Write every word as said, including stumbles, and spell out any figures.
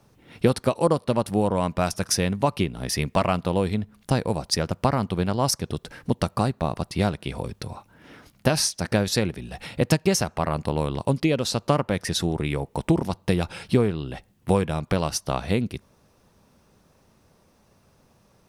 jotka odottavat vuoroaan päästäkseen vakinaisiin parantoloihin tai ovat sieltä parantuvina lasketut, mutta kaipaavat jälkihoitoa. Tästä käy selville, että kesäparantoloilla on tiedossa tarpeeksi suuri joukko turvatteja, joille voidaan pelastaa henki.